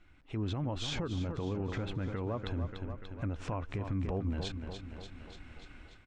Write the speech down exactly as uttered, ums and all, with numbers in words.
He was almost certain that the little dressmaker loved him, and the thought gave him boldness.